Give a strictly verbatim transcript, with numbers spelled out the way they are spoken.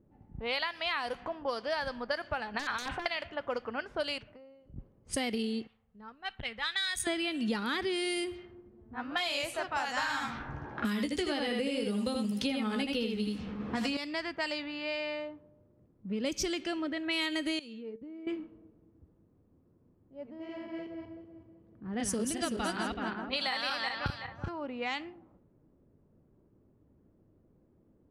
வேளாண்மையை அறுக்கும்போது அது முதற் பலனை ஆசாரிய இடத்துல கொடுக்கணும்னு சொல்லியிருக்கு. சரி, நம்ம பிரதான ஆசாரியன் யாரு? நம்ம ஏசப்பா தான். அடுத்து வர்றது ரொம்ப முக்கியமான கேள்வி. அது என்னது தலைவியே? விளைச்சலுக்கு முதன்மையானது எது? எது? அட சொல்லுங்கப்பா. சூரியன்,